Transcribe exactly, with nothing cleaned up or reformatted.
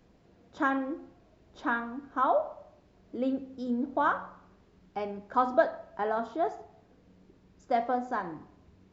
Chan Chang How Linn In Hua and Cuthbert Aloysius Shepherdson